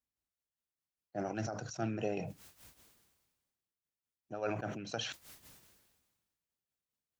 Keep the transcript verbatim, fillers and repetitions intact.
يعني الأغنية أعتقد اسمها المراية، اللي هو لما كان في المستشفى.